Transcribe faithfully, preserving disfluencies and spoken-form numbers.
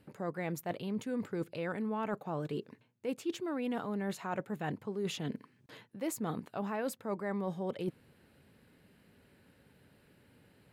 programs that aim to improve air and water quality. They teach marina owners how to prevent pollution. This month, Ohio's program will hold a